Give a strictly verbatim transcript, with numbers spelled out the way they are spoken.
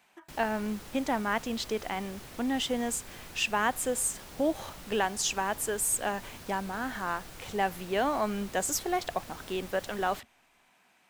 Ähm, hinter Martin steht ein wunderschönes, schwarzes, hochglanzschwarzes äh, Yamaha-Klavier, um das es vielleicht auch noch gehen wird im Laufe